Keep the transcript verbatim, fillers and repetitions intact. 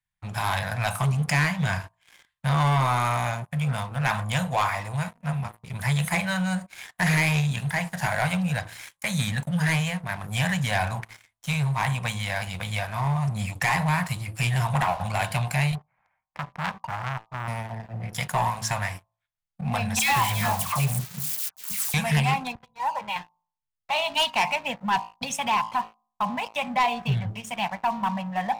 Đồng thời á là có những cái mà nó, ơ, giống như là, nó làm mình nhớ hoài luôn á, nó mà mình thấy vẫn thấy nó nó nó hay, vẫn thấy cái thời đó giống như là cái gì nó cũng hay á, mà mình nhớ tới giờ luôn. Chứ hông phải như bây giờ, thì bây giờ nó nhiều cái quá thì nhiều khi nó hông có đọng lại trong cái văn hóa của, ơ, trẻ con sau này. Mình Mình là sẽ nhớ nhiều nhớ Mình hay. á nhưng nhớ vầy nè, cái ngay cả cái việc mà đi xe đạp thôi, hổng biết trên đây thì được Ừm. đi xe đạp hay không, mà mình là lớp